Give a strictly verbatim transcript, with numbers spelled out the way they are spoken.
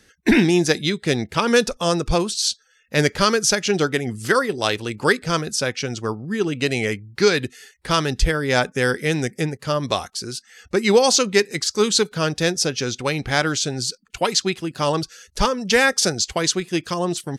means that you can comment on the posts, and the comment sections are getting very lively. Great comment sections. We're really getting a good commentary out there in the in the com boxes. But you also get exclusive content such as Dwayne Patterson's twice weekly columns, Tom Jackson's twice weekly columns from